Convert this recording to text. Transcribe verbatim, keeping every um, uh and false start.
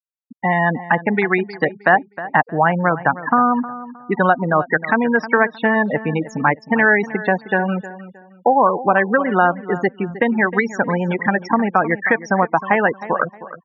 And I can be reached at beth at wineroad dot com. You can let me know if you're coming this direction, if you need some itinerary suggestions, or what I really love is if you've been here recently and you kind of tell me about your trips and what the highlights were.